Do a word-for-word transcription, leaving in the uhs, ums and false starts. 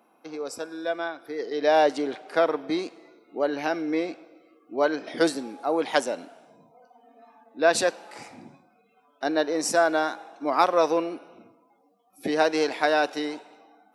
وسلم في علاج الكرب والهم والحزن أو الحزن. لا شك أن الإنسان معرض في هذه الحياة